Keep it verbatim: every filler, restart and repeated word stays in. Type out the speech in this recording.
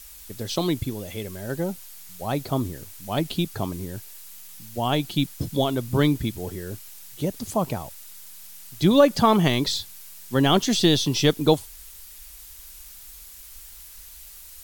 If there's so many people that hate America, why come here? Why keep coming here? Why keep wanting to bring people here? Get the fuck out. Do like Tom Hanks. Renounce your citizenship and go